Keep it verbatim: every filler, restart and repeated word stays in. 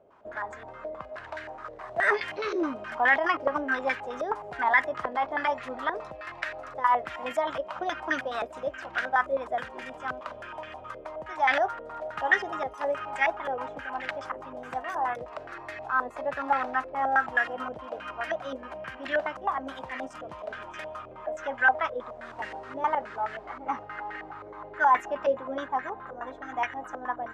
গলাটা না কিরকম হয়ে যাচ্ছে, এই যে মেলাতে ঠান্ডায় ঠান্ডায় ঘুরলাম, তার রেজাল্ট এক্ষুনি এক্ষুনি পেয়ে যাচ্ছি। দেখছো কত তাড়াতাড়ি রেজাল্ট পেয়ে দিচ্ছি আমাকে। তো যাই হোক, চলো যদি যাত্রা দেখতে যাই তাহলে অবশ্যই তোমাদেরকে সাথে নিয়ে যাবো, আর সেটা তোমরা অন্য একটা ব্লগের মধ্যেই দেখতে পাবে। এই ভিডিওটাকে আমি এখানে স্টপ করে দিচ্ছি। আজকের ব্লগটা এইটুকুনি থাকুক, মেলার ব্লগ এটা। তো আজকেরটা এইটুকুনি থাকুক, তোমাদের সঙ্গে দেখা হচ্ছে আমরা